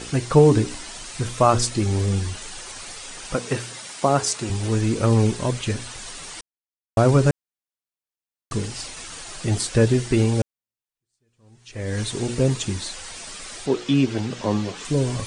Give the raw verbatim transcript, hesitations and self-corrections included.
They called it the fasting room. But if fasting were the only object, why were they instead of being on chairs or benches, or even on the floor?